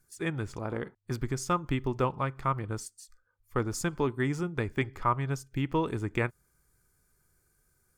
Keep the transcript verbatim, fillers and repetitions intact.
in this letter is because some people don't like communists, for the simple reason they think communist people is against